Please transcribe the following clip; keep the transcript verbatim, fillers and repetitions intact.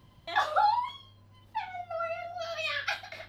น่ารวยจังเลยอ่ะ